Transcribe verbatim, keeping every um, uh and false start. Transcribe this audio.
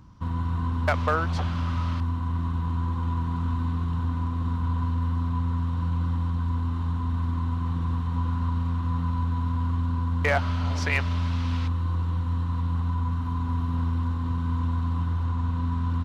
Got birds. Yeah, I see him.